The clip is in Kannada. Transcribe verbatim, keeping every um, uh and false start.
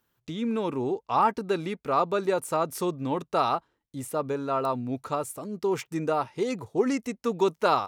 ಟೀಮ್ನೋರು ಆಟ್ದಲ್ಲಿ ಪ್ರಾಬಲ್ಯ ಸಾಧ್ಸೋದ್ ನೋಡ್ತಾ ಇಸಾಬೆಲ್ಲಾಳ ಮುಖ ಸಂತೋಷ್ದಿಂದ ಹೇಗ್ ಹೊಳೀತಿತ್ತು ಗೊತ್ತಾ?